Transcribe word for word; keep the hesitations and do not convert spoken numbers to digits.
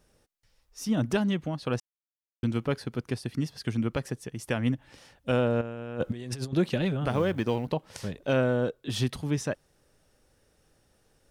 Si, un dernier point sur la série. Je ne veux pas que ce podcast se finisse parce que je ne veux pas que cette série se termine. Euh... Mais il y a une saison deux qui arrive. Hein. Bah ouais, mais dans longtemps. Ouais. Euh, j'ai trouvé ça